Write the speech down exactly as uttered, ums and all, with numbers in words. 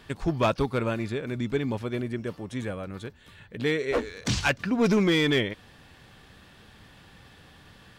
ખૂબ વાતો કરવાની છે અને દીપેની મફતિયાની જેમ ત્યાં પહોંચી જવાનો છે. એટલે આટલું બધું મેં એને